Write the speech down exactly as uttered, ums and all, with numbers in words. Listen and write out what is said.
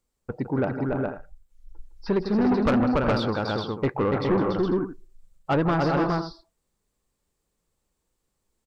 particular. particular. Seleccionemos para nuestro caso, caso el color azul. azul. Además, además